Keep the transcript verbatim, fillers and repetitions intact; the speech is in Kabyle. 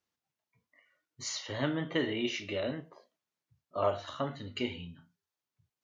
Msefhament ad iyi-ceyyɛent ɣer texxamt n Kahina.